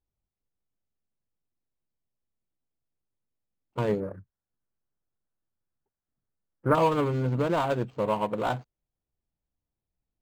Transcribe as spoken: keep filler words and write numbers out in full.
ايوه. لا، وانا بالنسبه لي عادي بصراحه، بالعكس.